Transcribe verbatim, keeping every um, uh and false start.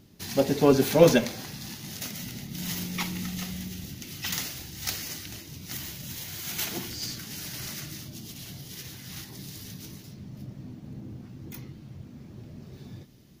but it was frozen.